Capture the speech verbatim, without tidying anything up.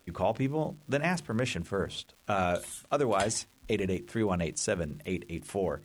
you call people, then ask permission first. Uh, otherwise, eight eight eight, three one eight, seven eight eight four